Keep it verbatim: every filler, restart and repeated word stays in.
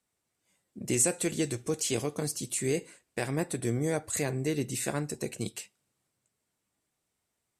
Des ateliers de potiers reconstitués permettent de mieux appréhender les différentes techniques.